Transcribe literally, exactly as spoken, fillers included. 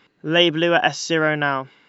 Lay blue at S zero now.